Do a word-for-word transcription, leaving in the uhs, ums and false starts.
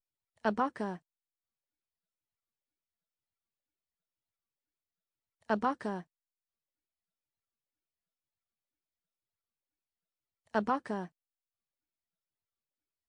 Abaka. Abaka. Abaka.